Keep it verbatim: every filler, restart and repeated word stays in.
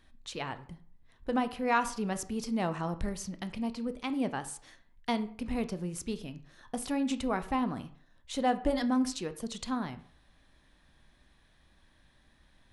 she added. But my curiosity must be to know how a person unconnected with any of us, and, comparatively speaking, a stranger to our family, should have been amongst you at such a time.